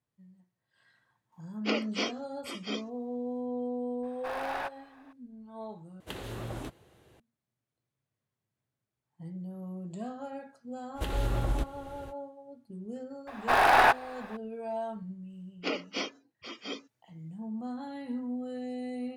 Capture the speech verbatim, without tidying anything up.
I'm just growing over. I know dark clouds will gather around me. I know my way